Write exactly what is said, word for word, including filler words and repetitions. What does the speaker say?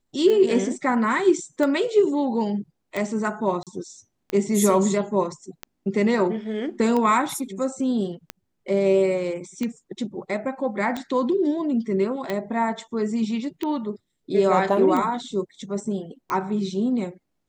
E esses Uhum. canais também divulgam essas apostas, esses Sim, jogos de sim. aposta, entendeu? Uhum. Então eu acho que, tipo Sim. assim, é, se, tipo, é pra cobrar de todo mundo, entendeu? É pra, tipo, exigir de tudo. E eu, a- eu Exatamente. acho que, tipo assim, a Virgínia.